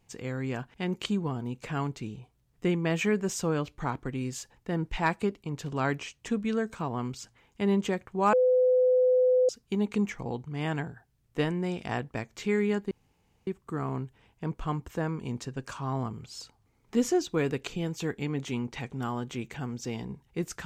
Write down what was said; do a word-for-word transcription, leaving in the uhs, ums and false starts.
area and Kewaunee County. They measure the soil's properties, then pack it into large tubular columns and inject water in a controlled manner. Then they add bacteria they've grown and pump them into the columns. This is where the cancer imaging technology comes in. It's